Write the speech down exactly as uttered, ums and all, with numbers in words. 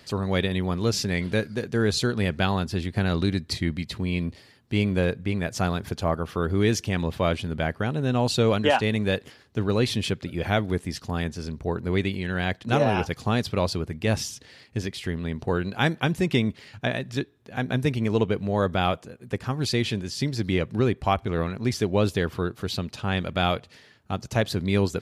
throwing away to anyone listening, that, that there is certainly a balance, as you kind of alluded to, between being the being that silent photographer who is camouflaged in the background, and then also understanding yeah. that the relationship that you have with these clients is important. The way that you interact, not yeah. only with the clients but also with the guests, is extremely important. I'm I'm thinking I, I'm thinking a little bit more about the conversation that seems to be a really popular one. At least it was there for for some time, about uh, the types of meals that